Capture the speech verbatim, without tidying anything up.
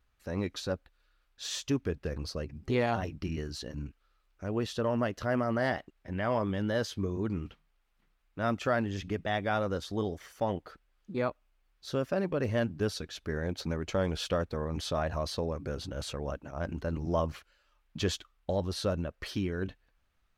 thing except stupid things like yeah. ideas, and I wasted all my time on that. And now I'm in this mood, and now I'm trying to just get back out of this little funk. Yep. So if anybody had this experience and they were trying to start their own side hustle or business or whatnot, and then love just all of a sudden appeared,